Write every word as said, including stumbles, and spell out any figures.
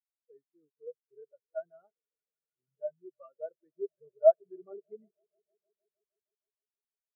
पैसे उकळत फिरत असताना गुंडांनी बाजारपेठेत घबराट निर्माण केली.